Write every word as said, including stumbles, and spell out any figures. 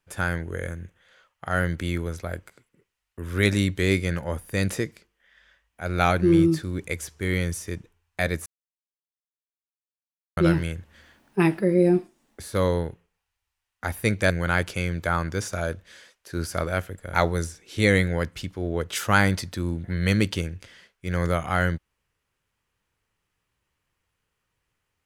time when R and B was like really big and authentic, allowed mm. me to experience it at its. What yeah, I mean, I agree. Yeah. So, I think that when I came down this side to South Africa, I was hearing what people were trying to do, mimicking, you know, the R and B.